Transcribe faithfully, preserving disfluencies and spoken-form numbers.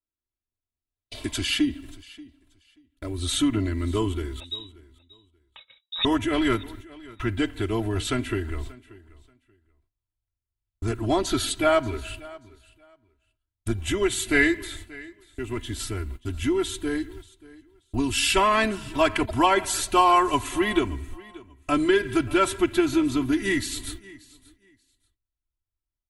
It's a she. That was a pseudonym in those days. George Eliot predicted over a century ago that once established, the Jewish state, here's what she said, the Jewish state will shine like a bright star of freedom amid the despotisms of the East.